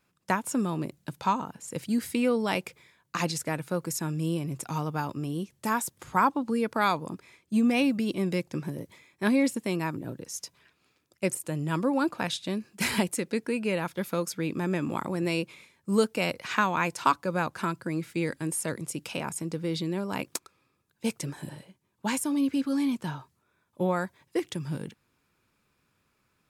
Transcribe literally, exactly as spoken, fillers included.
that's a moment of pause. If you feel like I just got to focus on me and it's all about me, that's probably a problem. You may be in victimhood. Now, here's the thing I've noticed. It's the number one question that I typically get after folks read my memoir. When they look at how I talk about conquering fear, uncertainty, chaos, and division, they're like, victimhood. Why so many people in it, though? Or victimhood.